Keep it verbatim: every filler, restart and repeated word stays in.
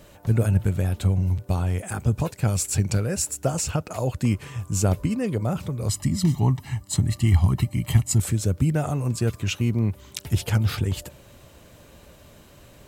wenn du eine Bewertung bei Apple Podcasts hinterlässt. Das hat auch die Sabine gemacht und aus diesem Grund zünde ich die heutige Kerze für Sabine an und sie hat geschrieben, ich kann schlecht